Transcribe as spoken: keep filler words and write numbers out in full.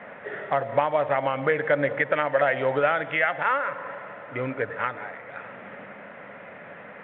और बाबा साहब आम्बेडकर ने कितना बड़ा योगदान किया था ये उनके ध्यान आएगा।